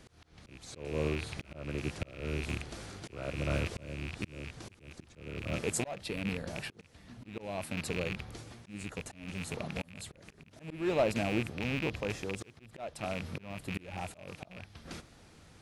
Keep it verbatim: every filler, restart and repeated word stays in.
solos, uh, many guitars, and Radam and I are playing, you know, against each other. Uh, it's a lot jammier, actually. We go off into, like, musical tangents a lot more on this record. And we realize now, we've, when we go play shows, like, we've got time. We don't have to do a half-hour power.